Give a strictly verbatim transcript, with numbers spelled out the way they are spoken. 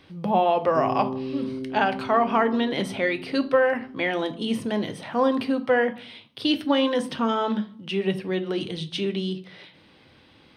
Barbara. Uh, Carl Hardman is Harry Cooper. Marilyn Eastman is Helen Cooper. Keith Wayne is Tom. Judith Ridley is Judy.